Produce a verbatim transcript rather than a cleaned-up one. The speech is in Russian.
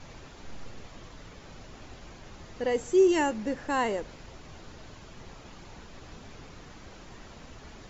Россия отдыхает.